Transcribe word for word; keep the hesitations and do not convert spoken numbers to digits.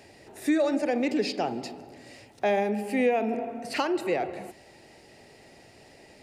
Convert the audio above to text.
Für unseren Mittelstand, für das Handwerk,